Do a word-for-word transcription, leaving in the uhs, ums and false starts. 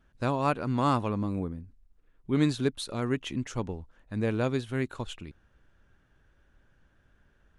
Thou art a marvel among women. Women's lips are rich in trouble, and their love is very costly.